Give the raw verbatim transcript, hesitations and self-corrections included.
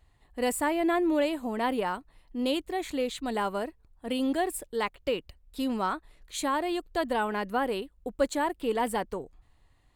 रसायनांमुळे होणाऱ्या नेत्रश्लेष्मलावर ringers lactate किंवा क्षारयुक्त द्रावणाद्वारे उपचार केला जातो.